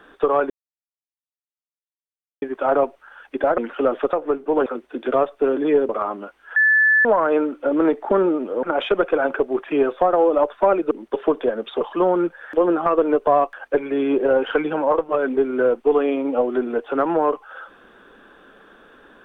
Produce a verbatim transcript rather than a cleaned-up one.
استراليا يتعرض يتعرض من خلال فتفضل بوضع دراسته اللي هي برامة اونلاين من يكون على الشبكه العنكبوتيه صاروا الاطفال طفولته يعني بيدخلون ضمن هذا النطاق اللي يخليهم عرضه للبولينج او للتنمر.